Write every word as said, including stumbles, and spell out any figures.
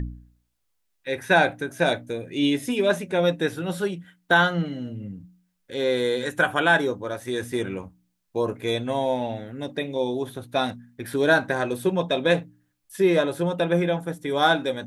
Exacto, exacto. Y sí, básicamente eso. No soy tan eh, estrafalario, por así decirlo, porque no, no tengo gustos tan exuberantes. A lo sumo, tal vez, sí, a lo sumo, tal vez ir a un festival de